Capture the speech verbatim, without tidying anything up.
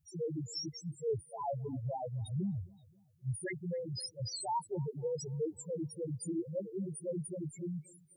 created sixty-four thousand drivers a week. And Frank made a stock of it was in late twenty twenty-two, and then into twenty twenty-three,